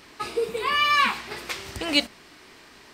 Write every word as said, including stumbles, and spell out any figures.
Gitu.